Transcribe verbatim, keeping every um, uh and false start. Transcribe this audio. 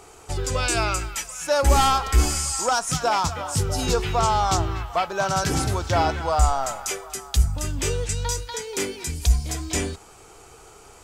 Sewa, Rasta, stay far, Babylon and the soldier at war.